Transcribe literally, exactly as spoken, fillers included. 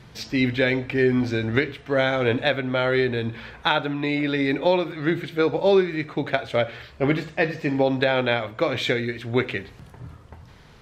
Steve Jenkins and Rich Brown and Evan Marion and Adam Neely and all of the, Rufus Philpott, all of these cool cats, right? And we're just editing one down now. I've got to show you, it's wicked.